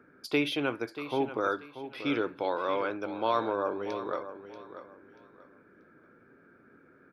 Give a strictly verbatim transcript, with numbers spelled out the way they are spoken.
Station of the Coburg, Peterborough and the Marmora Railroad.